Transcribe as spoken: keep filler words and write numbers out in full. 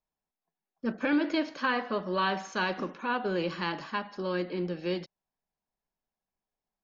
The primitive type of life cycle probably had haploid individuals.